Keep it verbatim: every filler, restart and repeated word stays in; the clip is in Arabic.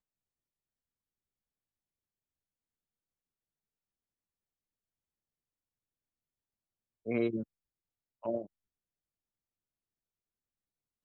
إيه هي؟ آه.